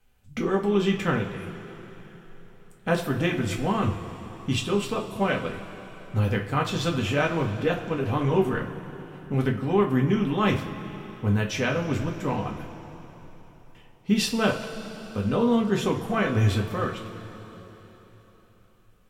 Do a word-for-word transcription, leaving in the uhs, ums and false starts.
durable as eternity. As for David Swan, he still slept quietly, neither conscious of the shadow of death when it hung over him, and with a glow of renewed life when that shadow was withdrawn. He slept, but no longer so quietly as at first.